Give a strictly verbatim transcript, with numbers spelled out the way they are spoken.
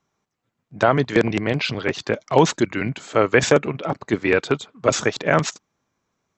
Damit werden die Menschenrechte ausgedünnt, verwässert und abgewertet, was recht ernst